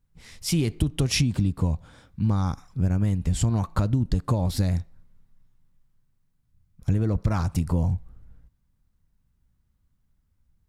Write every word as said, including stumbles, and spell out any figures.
Sì, è tutto ciclico, ma veramente sono accadute cose a livello pratico